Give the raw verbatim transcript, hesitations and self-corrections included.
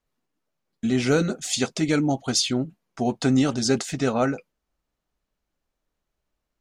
Les jeunes firent également pression pour obtenir des aides fédérales.